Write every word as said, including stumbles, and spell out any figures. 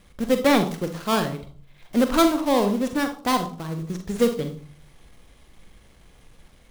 but the bench was hard, and upon the whole he was not satisfied with his position.